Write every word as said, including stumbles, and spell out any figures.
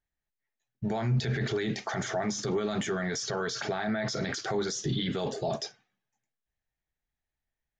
Bond typically confronts the villain during the story's climax and exposes the evil plot.